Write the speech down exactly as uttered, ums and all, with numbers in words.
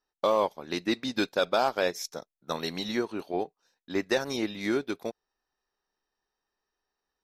Or, les débits de tabac restent, dans les milieux ruraux, les derniers lieux de consommation.